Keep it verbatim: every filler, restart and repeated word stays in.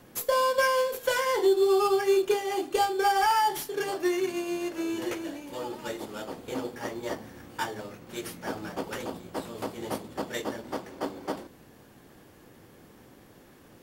Vencemos y que jamás reviviré. Fue filmado en Ocaña a la orquesta Macuarengue. Son quienes interpretan